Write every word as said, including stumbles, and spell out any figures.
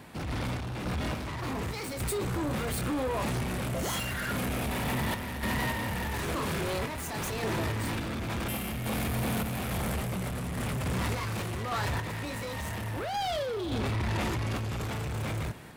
This is too cool for school. Oh man, that sucks and hurts. Now, more about physics. Whee!